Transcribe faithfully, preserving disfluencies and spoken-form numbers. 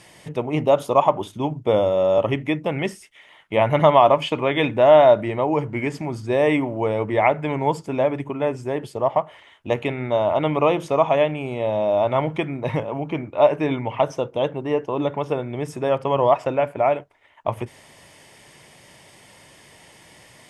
التمويه ده بصراحة بأسلوب آه، رهيب جدا ميسي. يعني أنا ما أعرفش الراجل ده بيموه بجسمه إزاي وبيعدي من وسط اللعبة دي كلها إزاي بصراحة. لكن آه، أنا من رأيي بصراحة يعني آه، أنا ممكن ممكن أقتل المحادثة بتاعتنا ديت وأقول لك مثلا إن ميسي ده يعتبر هو أحسن لاعب في العالم، أو في